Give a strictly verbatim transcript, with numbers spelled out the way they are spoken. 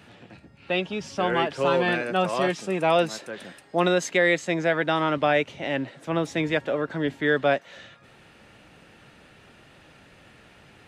Thank you so Very much, cool, Simon. No, awesome. Seriously, that was one of the scariest things I've ever done on a bike, and it's one of those things you have to overcome your fear, but